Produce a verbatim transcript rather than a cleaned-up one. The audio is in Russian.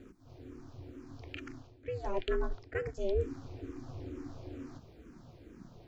Приятного, как день.